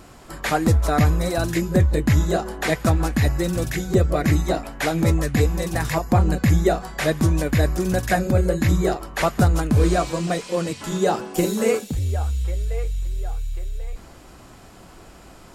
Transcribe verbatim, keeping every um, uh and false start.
කලෙ තරංගේ අලින්දට ගියා දැකමන් ඇදෙන ගිය බරියා ලං මෙන්න දෙන්නේ නැහපන්න තියා වැදුන වැදුන තැන්වල ලියා පතන්නම් ඔයවමයි ඕනේ කියා කෙල්ලේ